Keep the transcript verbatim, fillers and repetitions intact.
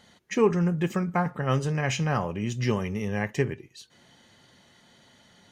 Children of different backgrounds and nationalities join in activities.